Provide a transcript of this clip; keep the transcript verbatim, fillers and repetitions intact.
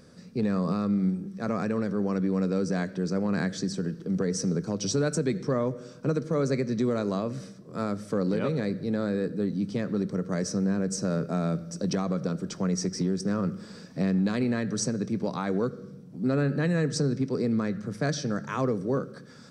You know, um, I don't, I don't ever want to be one of those actors. I want to actually sort of embrace some of the culture. So that's a big pro. Another pro is I get to do what I love uh, for a living. Yep. I, you know, I, you can't really put a price on that. It's a, a, a job I've done for twenty-six years now, and and ninety-nine percent of the people I work, ninety-nine percent of the people in my profession are out of work.